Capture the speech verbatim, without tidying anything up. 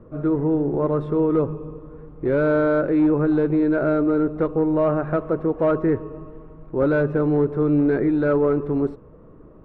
عبده ورسوله يا أيها الذين آمنوا اتقوا الله حق تقاته ولا تموتن إلا وأنتم مسلمون.